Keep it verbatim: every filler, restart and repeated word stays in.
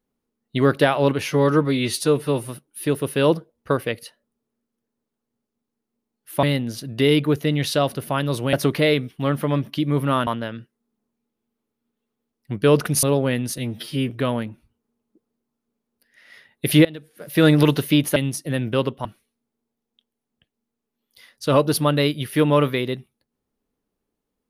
You worked out a little bit shorter, but you still feel feel fulfilled? Perfect. Find wins. Dig within yourself to find those wins. That's okay. Learn from them. Keep moving on on them. Build little wins and keep going. If you end up feeling little defeats, and then build upon. So I hope this Monday you feel motivated.